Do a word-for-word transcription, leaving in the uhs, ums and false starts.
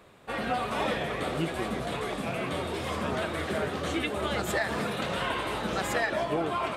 Tá sério? Tá sério?